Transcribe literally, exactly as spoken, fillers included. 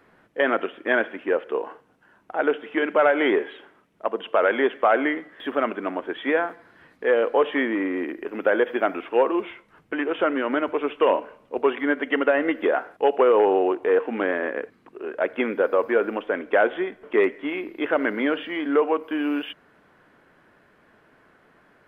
Ένα, το, ένα στοιχείο αυτό. Άλλο στοιχείο είναι οι παραλίες. Από τις παραλίες πάλι, σύμφωνα με την νομοθεσία, ε, όσοι εκμεταλλεύτηκαν τους χώρους πλήρωσαν μειωμένο ποσοστό. Όπως γίνεται και με τα ενοίκια. Όπου ε, έχουμε ακίνητα τα οποία ο Δήμος τα νοικιάζει και εκεί είχαμε μείωση λόγω της